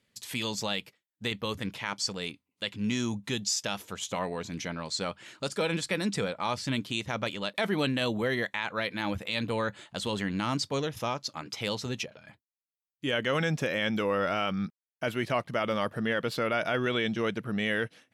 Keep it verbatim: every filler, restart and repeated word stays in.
feels like they both encapsulate like new good stuff for Star Wars in general. So let's go ahead and just get into it. Austin and Keith, how about you let everyone know where you're at right now with Andor, as well as your non-spoiler thoughts on Tales of the Jedi. Yeah, going into Andor, um, as we talked about in our premiere episode, I, I really enjoyed the premiere.